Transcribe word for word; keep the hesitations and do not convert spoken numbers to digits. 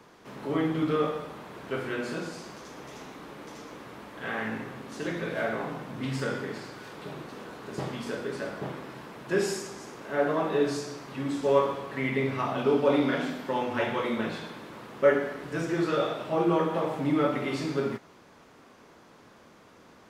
Go into the preferences and select the add-on B Surface. This B Surface add-on. This add-on is used for creating low poly mesh from high poly mesh, but this gives a whole lot of new applications with